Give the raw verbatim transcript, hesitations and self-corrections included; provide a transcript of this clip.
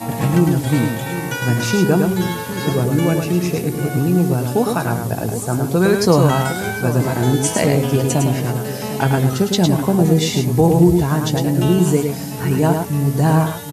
היו נבים, ואנשים גם כאילו היו אנשים שהאמינו והלכו אחריו, ואז שמו אותו בבית סוהר, ואז הפעם מצטער, כי יצא משם. אבל אני חושבת שהמקום הזה שבו הוא טען שהיה נביא זה היה מודע